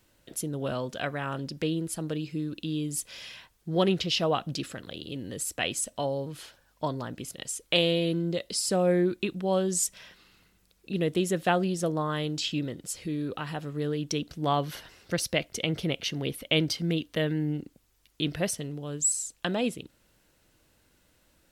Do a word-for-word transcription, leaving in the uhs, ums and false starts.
in the world around being somebody who is wanting to show up differently in the space of online business. And so it was, you know, these are values aligned humans who I have a really deep love, respect and connection with, and to meet them in person was amazing.